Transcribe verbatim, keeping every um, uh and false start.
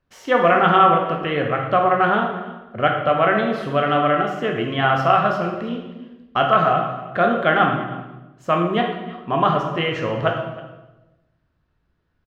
स्य वर्णः वर्तते रक्तवर्णः। रक्तवर्णे सुवर्णवर्णस्य विन्यासाः सन्ति, अतः कङ्कणं सम्यक् मम हस्ते शोभत्।